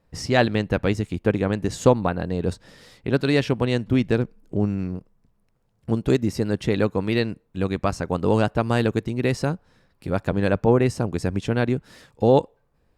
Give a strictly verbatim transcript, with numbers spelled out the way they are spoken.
especialmente a países que históricamente son bananeros. El otro día yo ponía en Twitter un, un tweet diciendo, che, loco, miren lo que pasa cuando vos gastás más de lo que te ingresa, que vas camino a la pobreza, aunque seas millonario, o